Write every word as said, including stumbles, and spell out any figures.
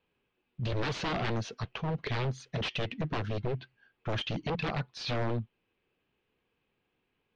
Die Masse eines Atomkerns entsteht überwiegend durch die Interaktion